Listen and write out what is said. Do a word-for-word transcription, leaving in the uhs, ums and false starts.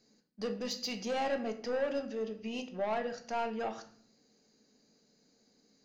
De bestudearre metoden wurde wiidweidich ta ljocht.